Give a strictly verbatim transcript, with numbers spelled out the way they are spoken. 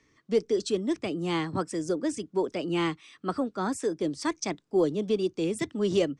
Việc tự truyền nước tại nhà hoặc sử dụng các dịch vụ tại nhà mà không có sự kiểm soát chặt của nhân viên y tế rất nguy hiểm